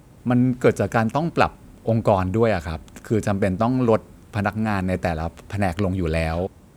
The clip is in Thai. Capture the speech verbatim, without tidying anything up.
มันเกิดจากการต้องปรับองค์กรด้วยอะครับคือจำเป็นต้องลดพนักงานในแต่ละแผนกลงอยู่แล้ว